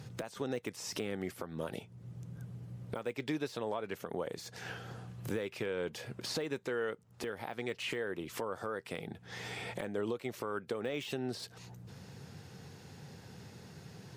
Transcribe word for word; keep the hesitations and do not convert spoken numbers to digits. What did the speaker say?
that's when they could scam you for money. Now, they could do this in a lot of different ways. They could say that they're they're having a charity for a hurricane, and they're looking for donations.